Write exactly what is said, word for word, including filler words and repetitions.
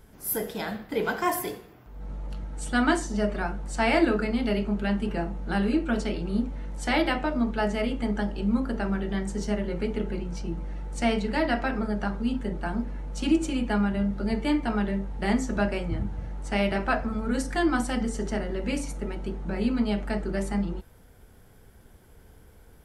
Sekian, terima kasih. Selamat sejahtera, saya Logania dari kumpulan tiga. Melalui projek ini, saya dapat mempelajari tentang ilmu ketamadunan secara lebih terperinci. Saya juga dapat mengetahui tentang ciri-ciri tamadun, pengertian tamadun, dan sebagainya. Saya dapat menguruskan masa secara lebih sistematik bagi menyiapkan tugasan ini.